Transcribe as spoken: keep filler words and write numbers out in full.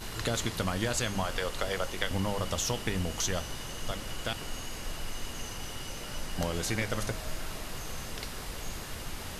käskyttämään jäsenmaita, jotka eivät ikään kuin noudata sopimuksia. Tai siinä ei tämmöistä